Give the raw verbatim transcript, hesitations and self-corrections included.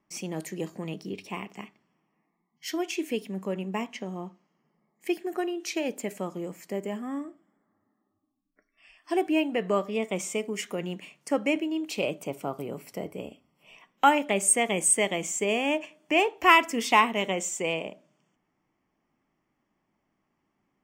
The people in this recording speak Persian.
سینا توی خونه گیر کردن. شما چی فکر میکنین بچه ها؟ فکر میکنین چه اتفاقی افتاده ها؟ حالا بیاین به باقی قصه گوش کنیم تا ببینیم چه اتفاقی افتاده. آی قصه قصه قصه بپر تو شهر قصه.